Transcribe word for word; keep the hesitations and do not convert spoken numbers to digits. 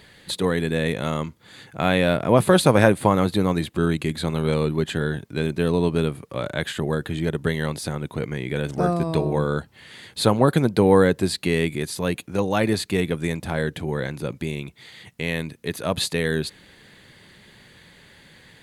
story today. Um, I uh, well, first off, I had fun. I was doing all these brewery gigs on the road, which are they're, they're a little bit of uh, extra work because you got to bring your own sound equipment. You got to work oh. the door. So I'm working the door at this gig. It's like the lightest gig of the entire tour ends up being, and it's upstairs.